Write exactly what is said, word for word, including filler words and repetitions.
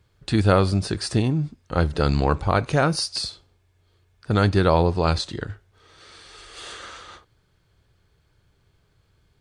two thousand sixteen, I've done more podcasts than I did all of last year.